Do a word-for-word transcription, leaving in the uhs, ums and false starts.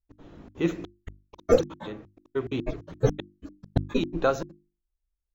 If B doesn't